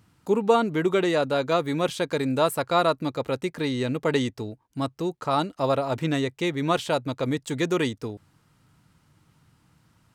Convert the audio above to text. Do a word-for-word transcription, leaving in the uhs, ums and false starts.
ಕುರ್ಬಾನ್ ಬಿಡುಗಡೆಯಾದಾಗ ವಿಮರ್ಶಕರಿಂದ ಸಕಾರಾತ್ಮಕ ಪ್ರತಿಕ್ರಿಯೆಯನ್ನು ಪಡೆಯಿತು ಮತ್ತು ಖಾನ್ ಅವರ ಅಭಿನಯಕ್ಕೆ ವಿಮರ್ಶಾತ್ಮಕ ಮೆಚ್ಚುಗೆ ದೊರೆಯಿತು.